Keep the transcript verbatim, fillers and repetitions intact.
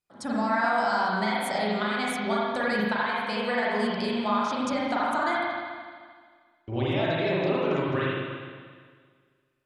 Tomorrow, uh, Mets a minus one thirty-five favorite, I believe, in Washington. Thoughts on it? Well, yeah, they get a little bit of a break.